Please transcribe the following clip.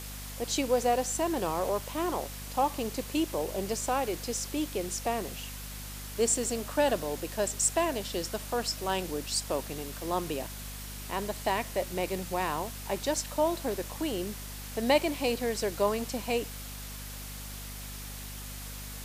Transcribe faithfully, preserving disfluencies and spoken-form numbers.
that she was at a seminar or panel talking to people and decided to speak in Spanish. This is incredible because Spanish is the first language spoken in Colombia. And the fact that Megan, wow, I just called her the queen, the Megan haters are going to hate